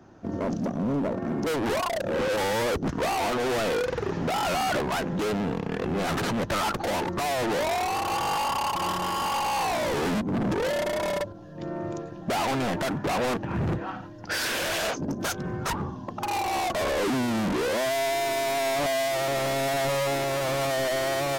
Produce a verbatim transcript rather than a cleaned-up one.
Abang berdua Bang away Dalam manjin Ini yang semua telah kotor Bangun ya kan bangun